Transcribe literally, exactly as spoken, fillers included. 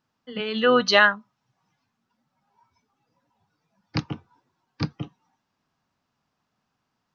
Aleluya.